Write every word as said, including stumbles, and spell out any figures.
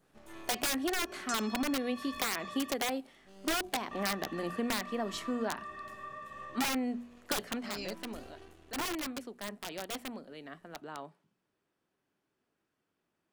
แต่การที่เราทำเพราะมันเป็นวิธีการที่จะได้รูปแบบงานแบบหนึ่งขึ้นมาที่เราเชื่อมันเกิดคำถามได้เสมอแล้วมันนำไปสู่การต่อยอดได้เสมอเลยนะสำหรับเรา